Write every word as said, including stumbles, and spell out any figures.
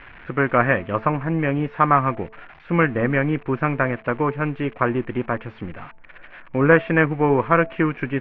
습을 가해 여성 한 명이 사망하고 이십사 명이 부상당했다고 현지 관리들이 밝혔습니다. 올레 시내 후보 후 하르키우 주지